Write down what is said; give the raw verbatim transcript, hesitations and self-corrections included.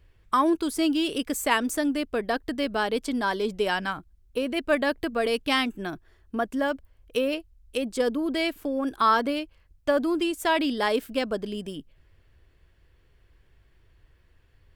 अ'ऊं तुसें गी इक सैमसंग दे प्रोडक्ट दे बारे च नालेज देआ नां एह्दे प्रोडक्ट बड़े घैंट न मतलब एह् एह् जदूं दे फोन आ दे तदूं दी साढ़ी लाइफ गै बदली दी